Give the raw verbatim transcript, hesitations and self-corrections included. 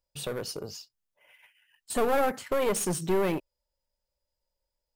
services. So what Ortelius is doing